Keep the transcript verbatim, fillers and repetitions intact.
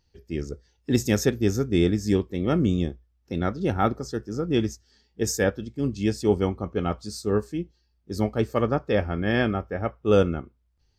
certeza. Eles têm a certeza deles e eu tenho a minha. Não tem nada de errado com a certeza deles. Exceto de que um dia, se houver um campeonato de surf, eles vão cair fora da Terra, né? Na Terra plana.